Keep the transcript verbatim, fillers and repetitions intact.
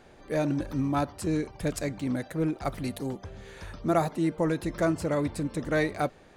ያን ምእማት ተጸጊመ ክብል ኣፍሊጡ መራሕቲ ፖለቲካን ሰራዊትን ትግራይ